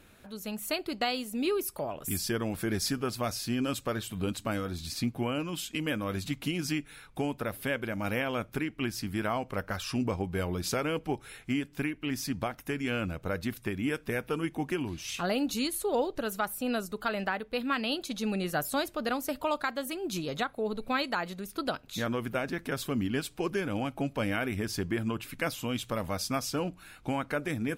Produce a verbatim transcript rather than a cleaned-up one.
em cento e dez mil escolas. E serão oferecidas vacinas para estudantes maiores de cinco anos e menores de quinze contra a febre amarela, tríplice viral para cachumba, rubéola e sarampo e tríplice bacteriana para difteria, tétano e coqueluche. Além disso, outras vacinas do calendário permanente de imunizações poderão ser colocadas em dia, de acordo com a idade do estudante. E a novidade é que as famílias poderão acompanhar e receber notificações para vacinação com a caderneta